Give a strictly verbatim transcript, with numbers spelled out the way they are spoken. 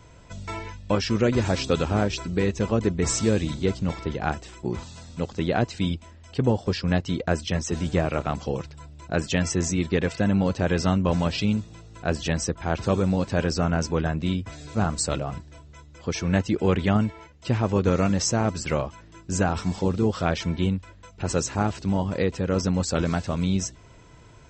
عاشورای هشتاد و هشت به اعتقاد بسیاری یک نقطه عطف بود. نقطه عطفی که با خشونتی از جنس دیگر رقم خورد. از جنس زیر گرفتن معترضان با ماشین، از جنس پرتاب معترضان از بلندی و امثال آن. خشونتی عریان که هواداران سبز را زخم خورده و خشمگین پس از هفت ماه اعتراض مسالمت آمیز